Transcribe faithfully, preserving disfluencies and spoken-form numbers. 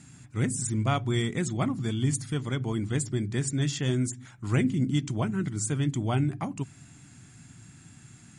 raised Zimbabwe as one of the least favorable investment destinations, ranking it one hundred seventy-one out of